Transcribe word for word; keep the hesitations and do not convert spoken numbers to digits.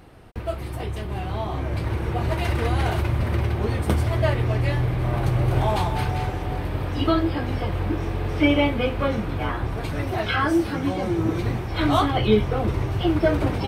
기차 있잖아요. 그거 하객은 오늘 주차한다 그랬거든. 어. 이번 정류장은 세란 네 번입니다. 다음 정류장은 삼 사 일 동 행정복지